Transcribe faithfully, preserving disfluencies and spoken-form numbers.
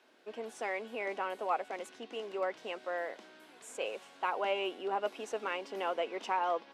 concern here down at the waterfront is keeping your camper safe. That way you have a peace of mind to know that your child